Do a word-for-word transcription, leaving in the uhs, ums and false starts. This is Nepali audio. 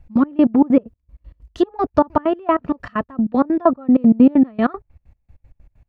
मैले बुझे। के म तपाईले आफ्नो खाता बन्द गर्ने निर्णय